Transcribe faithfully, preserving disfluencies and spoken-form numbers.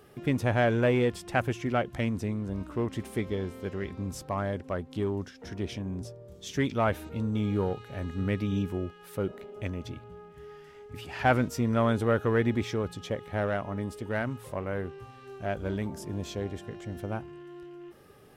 Into her layered tapestry-like paintings and quilted figures that are inspired by guild traditions, street life in New York, and medieval folk energy. If you haven't seen Lauren's work already, be sure to check her out on Instagram. Follow uh, the links in the show description for that.